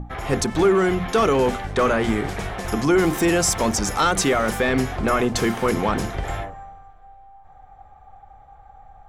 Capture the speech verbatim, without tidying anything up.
head to blue room dot org dot a u. The Blue Room Theatre sponsors R T R F M ninety-two point one.